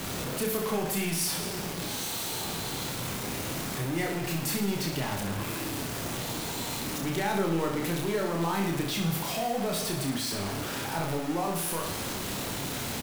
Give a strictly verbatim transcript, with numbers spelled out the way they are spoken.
difficulties, and yet we continue to gather. We gather, Lord, because we are reminded that you have called us to do so out of a love for